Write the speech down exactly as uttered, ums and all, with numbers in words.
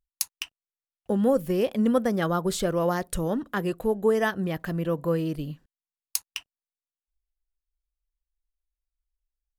Ũmũthĩ nĩ mũthenya wa gũciarwo wa Tom agĩkũngũĩra mĩaka mĩrongo ĩĩrĩ.